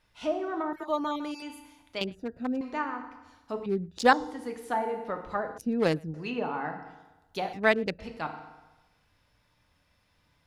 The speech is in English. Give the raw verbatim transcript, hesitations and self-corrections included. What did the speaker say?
Hey, Remarkable Mommies! Thanks for coming back. Hope you're just as excited for part two as we are. Get ready to pick up